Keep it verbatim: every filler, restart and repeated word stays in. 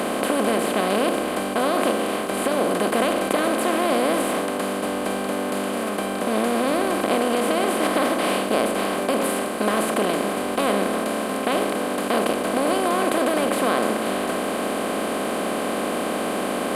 through this, right? Okay, so the correct answer is, mm-hmm, any guesses? Yes, it's masculine, M, right? Okay, moving on to the next one.